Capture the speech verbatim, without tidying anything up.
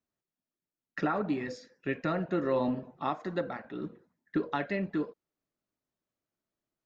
Claudius returned to Rome after the battle to attend to